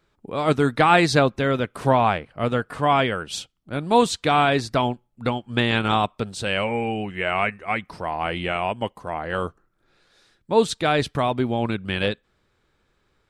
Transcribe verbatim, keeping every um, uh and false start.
Are there guys out there that cry? Are there criers? And most guys don't don't man up and say, oh, yeah, I, I cry. Yeah, I'm a crier. Most guys probably won't admit it.